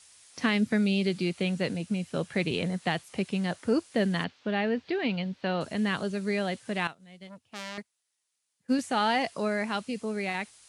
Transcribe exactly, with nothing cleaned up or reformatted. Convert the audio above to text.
time for me to do things that make me feel pretty. And if that's picking up poop, then that's what I was doing. And so, and that was a reel I put out, and I didn't care who saw it or how people react